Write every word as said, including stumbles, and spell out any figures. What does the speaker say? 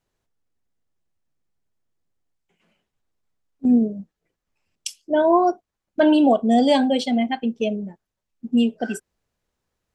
อืมแล้วมันมีโหมดเนื้อเรื่องด้วยใช่ไหมถ้าเป็นเกมแบบมีปฏิสัมพันธ์